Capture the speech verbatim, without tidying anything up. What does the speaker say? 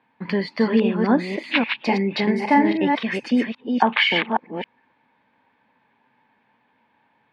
Story Amos, Jan Johnston et Kirsty Hawkshaw.